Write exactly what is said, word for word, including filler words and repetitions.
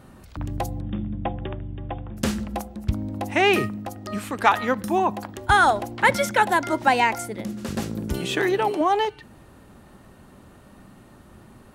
Hey, you forgot your book. Oh, I just got that book by accident. You sure you don't want it?